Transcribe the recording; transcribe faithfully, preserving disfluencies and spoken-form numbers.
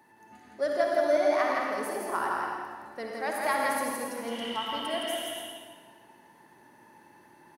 Lift up the lid and place it hot. Then press down to see some tiny coffee drips.